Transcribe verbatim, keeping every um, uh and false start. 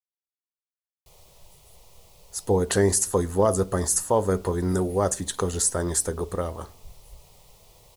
Społeczeństwo i władze państwowe powinny ułatwić korzystanie z tego prawa